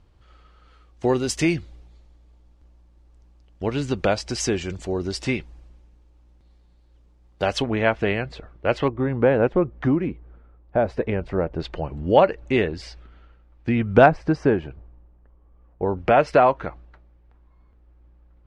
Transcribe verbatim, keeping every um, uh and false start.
for this team? What is the best decision for this team? That's what we have to answer. That's what Green Bay, that's what Goody has to answer at this point. What is the best decision or best outcome